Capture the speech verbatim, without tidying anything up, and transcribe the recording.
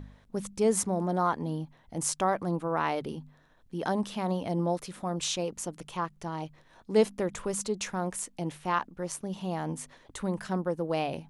With dismal monotony and startling variety, the uncanny and multiform shapes of the cacti lift their twisted trunks and fat, bristly hands to encumber the way.